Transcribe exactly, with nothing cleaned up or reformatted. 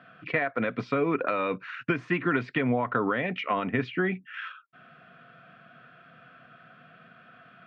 recap an episode of The Secret of Skinwalker Ranch on history.